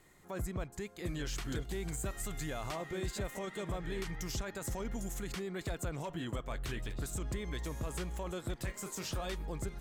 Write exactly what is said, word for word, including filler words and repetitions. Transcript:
weil sie mein Dick in ihr spürt. Im Gegensatz zu dir habe ich Erfolg in meinem Leben. Du scheiterst vollberuflich, nämlich als ein Hobby-Rapper kläglich. Bist du dämlich, um paar sinnvollere Texte zu schreiben und sind